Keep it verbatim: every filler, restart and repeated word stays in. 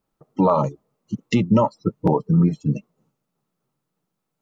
Bligh, he did not support the mutiny.